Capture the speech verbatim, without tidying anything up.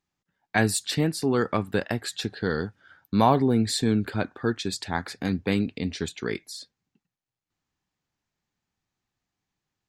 As Chancellor of the Exchequer, Maudling soon cut purchase tax and bank interest rates.